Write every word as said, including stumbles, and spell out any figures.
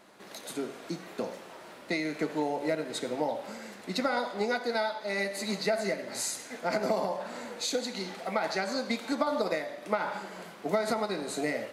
「イット」っていう曲をやるんですけども、一番苦手な、えー、次ジャズやります。あの正直、まあ、ジャズビッグバンドで、まあ、おかげさまでですね